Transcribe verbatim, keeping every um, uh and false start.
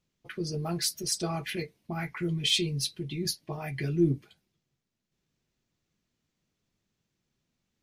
It was amongst the Star Trek Micro Machines produced by Galoob.